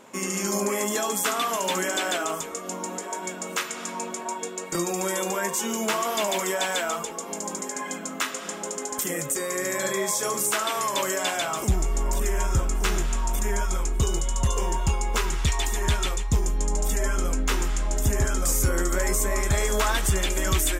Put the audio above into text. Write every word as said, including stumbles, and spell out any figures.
You in your zone, yeah. Doing what you want, yeah. Can't tell this your song, yeah. Ooh, kill 'em, ooh, kill 'em, ooh, ooh, ooh, kill 'em, ooh, kill 'em, ooh, kill 'em. Survey say they watching Nielsen.